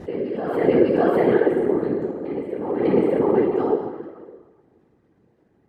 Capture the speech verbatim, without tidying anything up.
Se debe hacer en este momento, en este momento, en este momento.